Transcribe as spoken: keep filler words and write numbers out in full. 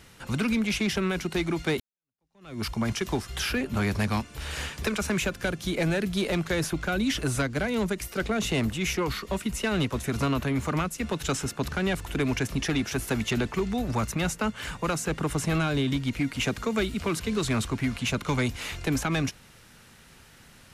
W drugim dzisiejszym meczu tej grupy pokonał już Kubańczyków trzy do jednego. Tymczasem siatkarki Energii M K S-u Kalisz zagrają w Ekstraklasie. Dziś już oficjalnie potwierdzono tę informację podczas spotkania, w którym uczestniczyli przedstawiciele klubu, władz miasta oraz Profesjonalnej Ligi Piłki Siatkowej i Polskiego Związku Piłki Siatkowej. Tym samym